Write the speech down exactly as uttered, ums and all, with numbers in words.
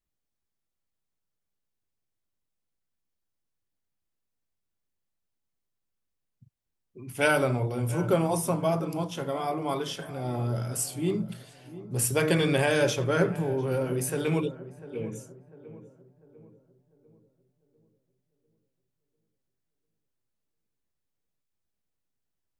فعلا والله المفروض كانوا اصلا بعد الماتش يا جماعه قالوا معلش احنا اسفين، بس ده كان النهايه يا شباب ويسلموا للناس.